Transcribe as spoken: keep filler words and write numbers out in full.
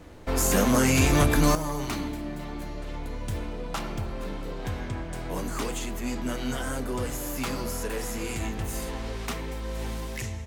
За моим окном он хочет, видно, нагло сил сразить.